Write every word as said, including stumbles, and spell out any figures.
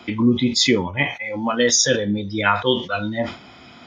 Deglutizione è un malessere mediato dal nervo